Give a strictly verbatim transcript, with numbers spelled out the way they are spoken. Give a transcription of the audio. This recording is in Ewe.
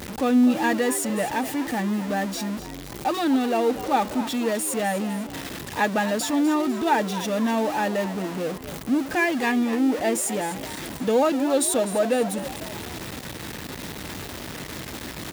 Kɔnyui aɖe si le Afrikanyigba dzi. Emenɔlawo ƒoa ƒutu ɣe sia ɣi. Agbalẽsrɔ̃nyawo doa dzidzɔ na wo ale gbegbe. Nu kae ganyo wu esia? Dɔwɔɖuwo sɔgbɔ ɖe du